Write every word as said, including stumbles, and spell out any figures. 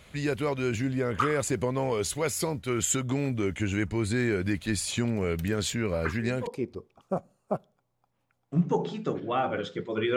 Obligatoire de Julien Clerc, c'est pendant soixante secondes que je vais poser des questions, bien sûr, à Julien. Un poquito. Un poquito, guau, pero es que podría